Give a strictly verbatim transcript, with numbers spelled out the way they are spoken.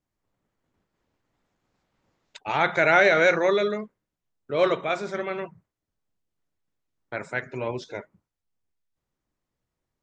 Ah, caray, a ver, rólalo. Luego lo pasas, hermano. Perfecto, lo voy a buscar.